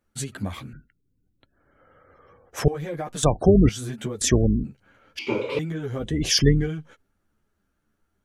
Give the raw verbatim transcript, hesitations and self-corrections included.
Musik machen. Vorher gab es auch komische Situationen. Statt Klingel hörte ich Schlingel.